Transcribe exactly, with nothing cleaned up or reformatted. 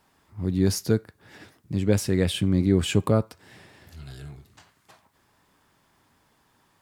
hogy jöttök, és beszélgessünk még jó sokat.